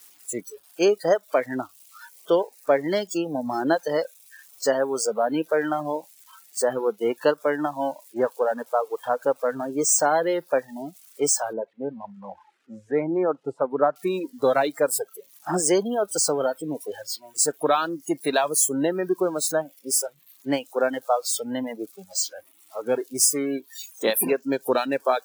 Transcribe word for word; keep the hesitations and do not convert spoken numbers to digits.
ठीक है। एक है पढ़ना, तो पढ़ने की ममानत है, चाहे वो ज़बानी पढ़ना हो, चाहे वो देखकर पढ़ना हो या कुरान पाक उठाकर पढ़ना, ये सारे पढ़ने इस हालत में ममनू है। ज़हनी और तसव्वुराती दोहराई कर सकते हैं। हाँ, ज़हनी और तसव्वुराती में कोई हर्ज नहीं। जैसे कुरान की तिलावत सुनने में भी कोई मसला है इस नहीं, कुरान पाक सुनने में भी कोई मसला नहीं। अगर इसी कैफियत में कुरान पाक